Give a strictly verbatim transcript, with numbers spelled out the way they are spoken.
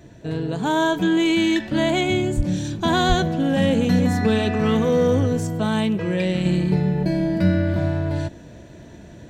A lovely place, a place where grows fine grain.